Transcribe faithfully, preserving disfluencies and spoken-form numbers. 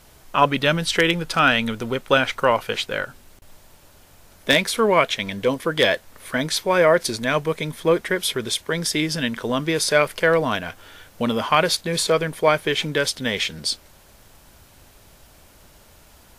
I'll be demonstrating the tying of the whiplash crawfish there. Thanks for watching, and don't forget, Frank's Fly Arts is now booking float trips for the spring season in Columbia, South Carolina, one of the hottest new southern fly fishing destinations.